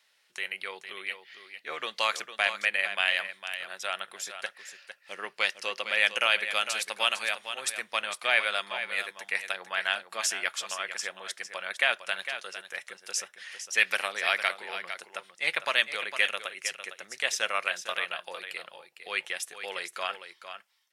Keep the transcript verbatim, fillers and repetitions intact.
niin joutuu, joutuu, joudun taaksepäin menemään ja yleensä aina kun sitten rupeat tuolta meidän Drive-kansiosta vanhoja muistinpanoja kaivelemaan, mietit, että kehtaanko mä enää kasin jakson aikaisia muistinpanoja käyttää, niin totesin, että ehkä nyt tässä sen verran oli aikaa kulunut, että ehkä parempi oli kerrata itsekin, että mikä se Raren tarina oikein oikeasti olikaan.